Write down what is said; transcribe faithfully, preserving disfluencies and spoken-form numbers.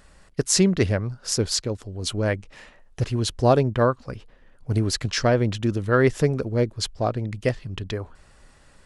It seemed to him, so skillful was Wegg, that he was plotting darkly, when he was contriving to do the very thing that Wegg was plotting to get him to do.